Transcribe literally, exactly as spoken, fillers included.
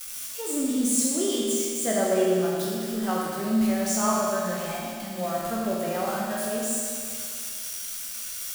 "Isn't he sweet?" said a lady monkey who held a green parasol over her head and wore a purple veil on her face.